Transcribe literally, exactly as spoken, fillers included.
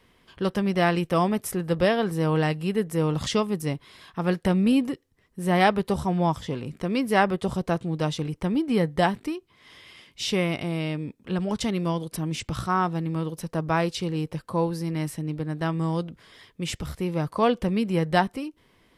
לא תמיד היה לי את האומץ לדבר על זה, או להגיד את זה, או לחשוב את זה. אבל תמיד זה היה בתוך המוח שלי. תמיד זה היה בתוך התת מודע שלי. תמיד ידעתי שלמרות שאני מאוד רוצה משפחה, ואני מאוד רוצה את הבית שלי, את הקוזינס, אני בן אדם מאוד משפחתי והכל, תמיד ידעתי